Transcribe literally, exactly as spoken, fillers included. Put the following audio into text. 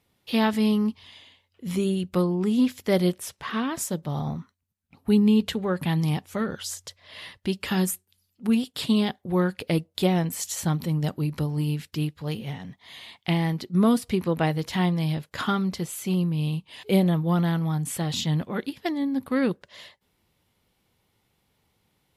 having the belief that it's possible, we need to work on that first, because we can't work against something that we believe deeply in. And most people, by the time they have come to see me in a one-on-one session or even in the group,